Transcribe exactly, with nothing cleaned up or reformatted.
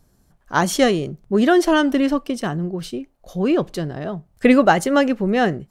아시아인 뭐 이런 사람들이 섞이지 않은 곳이 거의 없잖아요. 그리고 마지막에 보면